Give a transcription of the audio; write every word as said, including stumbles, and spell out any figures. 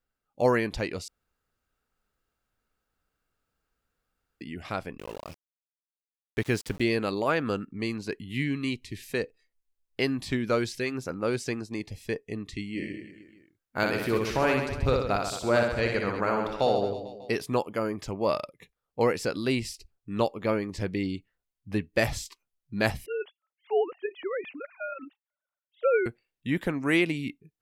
orientate yourself that you have in your life. Because to be in alignment means that you need to fit into those things, and those things need to fit into you. And if you're trying to put that square peg in a round hole, it's not going to work. Or it's at least not going to be the best method for the situation at hand. So you can really